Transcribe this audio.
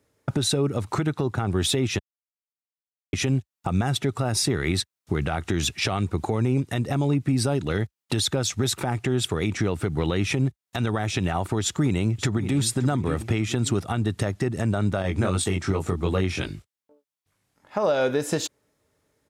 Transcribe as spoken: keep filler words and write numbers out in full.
episode of Critical Conversation, a masterclass series where Doctors Sean Pokorny and Emily P. Zeitler discuss risk factors for atrial fibrillation and the rationale for screening to reduce the number of patients with undetected and undiagnosed atrial fibrillation. Hello, this is